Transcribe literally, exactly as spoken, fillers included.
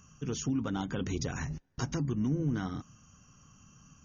रसूल बनाकर भेजा है। अतबनूना